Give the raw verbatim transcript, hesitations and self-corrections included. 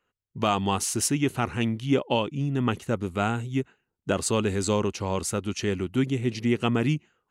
و مؤسسه فرهنگی آیین مکتب وحی در سال هزار و چهارصد و چهل و دو هجری قمری